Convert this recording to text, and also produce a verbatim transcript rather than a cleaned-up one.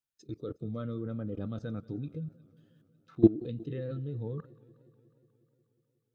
el cuerpo humano de una manera más anatómica, tú entrenas mejor